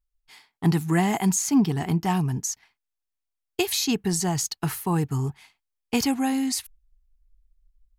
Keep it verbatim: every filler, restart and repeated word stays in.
and of rare and singular endowments. If she possessed a foible, it arose